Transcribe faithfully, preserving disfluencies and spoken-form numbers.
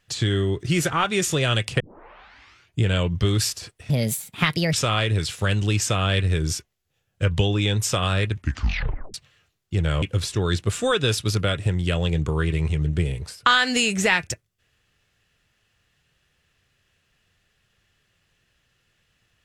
to, he's obviously on a kick, you know, boost his happier side, his friendly side, his ebullient side. You know, of stories before this was about him yelling and berating human beings. On the exact.